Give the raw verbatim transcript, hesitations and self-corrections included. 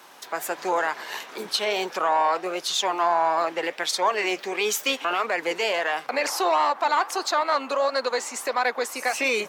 Spazzatura in centro dove ci sono delle persone, dei turisti, non è un bel vedere. Nel suo palazzo c'è un androne dove sistemare questi ca- sì,